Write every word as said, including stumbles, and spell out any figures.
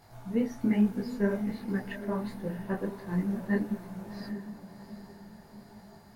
This made the service much faster at the time than it is.